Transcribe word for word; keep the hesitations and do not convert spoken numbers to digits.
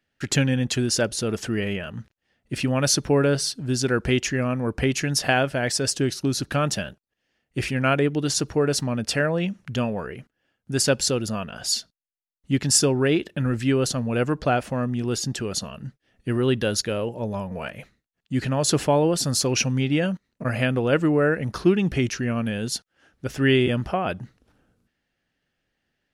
for tuning into this episode of three A M. If you want to support us, visit our Patreon, where patrons have access to exclusive content. If you're not able to support us monetarily, don't worry. This episode is on us. You can still rate and review us on whatever platform you listen to us on. It really does go a long way. You can also follow us on social media. Our handle everywhere, including Patreon, is the three A M Pod.